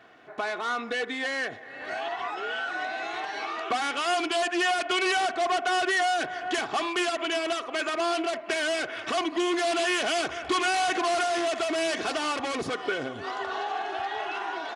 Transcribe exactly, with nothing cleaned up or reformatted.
पैगाम दे दिए, पैगाम दे दिए, दुनिया को बता दिए कि हम भी अपने अलग में जबान रखते हैं, हम गूंगे नहीं हैं। तुम एक बोलेंगे तो हम एक हजार बोल सकते हैं।